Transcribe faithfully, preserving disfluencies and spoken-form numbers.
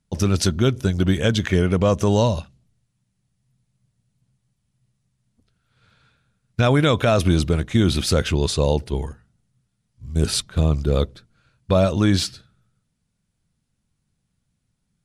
then it's a good thing to be educated about the law. Now, we know Cosby has been accused of sexual assault or misconduct by at least